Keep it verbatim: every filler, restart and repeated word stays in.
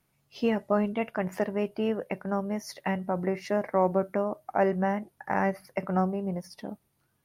He appointed conservative economist and publisher Roberto Alemann as economy minister.